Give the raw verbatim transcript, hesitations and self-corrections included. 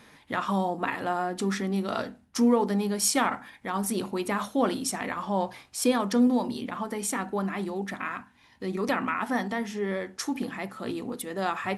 然后买了就是那个猪肉的那个馅儿，然后自己回家和了一下，然后先要蒸糯米，然后再下锅拿油炸，呃，有点麻烦，但是出品还可以，我觉得还